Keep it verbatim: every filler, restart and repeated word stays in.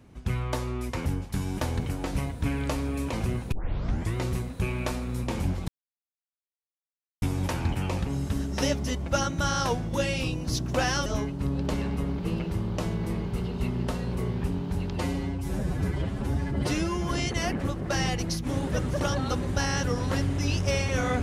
Lifted by my wings, ground. Doing acrobatics, moving from the matter in the air.